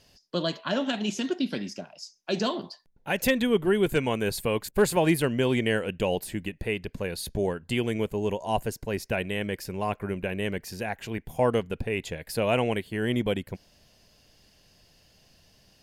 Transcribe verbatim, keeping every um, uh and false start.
But like, I don't have any sympathy for these guys. I don't. I tend to agree with him on this, folks. First of all, these are millionaire adults who get paid to play a sport. Dealing with a little office place dynamics and locker room dynamics is actually part of the paycheck. So I don't want to hear anybody come.